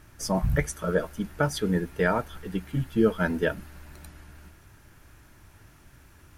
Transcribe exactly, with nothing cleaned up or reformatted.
Garçon extraverti passionné de théâtre et de culture indienne.